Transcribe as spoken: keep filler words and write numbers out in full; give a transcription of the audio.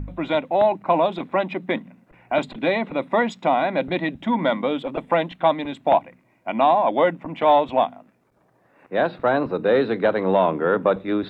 represent all colors of French opinion, has today for the first time admitted two members of the French Communist Party. And now, a word from Charles Lyon. Yes, friends, the days are getting longer, but you